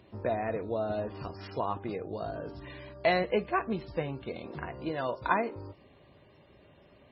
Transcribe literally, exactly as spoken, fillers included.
bad it was, how sloppy it was. And it got me thinking, you know, I